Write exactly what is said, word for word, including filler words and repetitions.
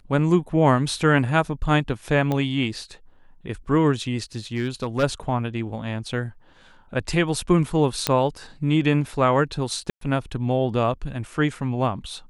When lukewarm, stir in half a pint of family yeast. If brewer's yeast is used, a less quantity will answer. A tablespoonful of salt. Knead in flour till stiff enough to mold up and free from lumps.